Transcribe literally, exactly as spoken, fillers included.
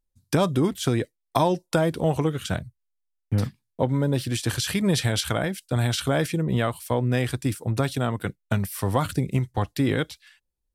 dat doet, zul je altijd ongelukkig zijn. Ja. Op het moment dat je dus de geschiedenis herschrijft, dan herschrijf je hem in jouw geval negatief. Omdat je namelijk een, een verwachting importeert